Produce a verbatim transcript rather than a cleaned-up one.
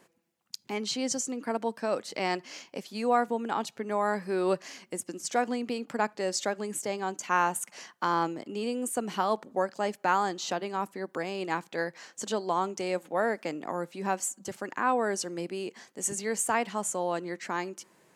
And she is just an incredible coach. And if you are a woman entrepreneur who has been struggling being productive, struggling staying on task, um, needing some help, work-life balance, shutting off your brain after such a long day of work, and or if you have different hours, or maybe this is your side hustle and you're trying to